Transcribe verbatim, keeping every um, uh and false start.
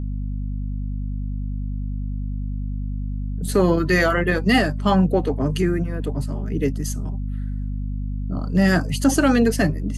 そう。で、あれだよね。パン粉とか牛乳とかさ、入れてさ。あね、ひたすらめんどくさいんだよね。